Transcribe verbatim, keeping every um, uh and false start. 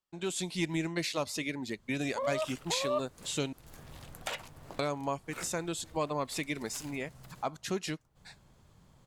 diyorsun ki yirmi yirmi beş yıl hapse girmeyecek. Biri de belki yetmiş yılını söndü. Mahvetti. Sen diyorsun ki bu adam hapse girmesin. Niye? Abi çocuk